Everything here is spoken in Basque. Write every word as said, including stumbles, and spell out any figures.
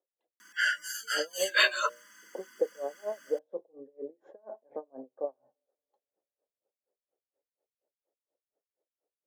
Ikusteko da Jasokunde eliza erromanikoa.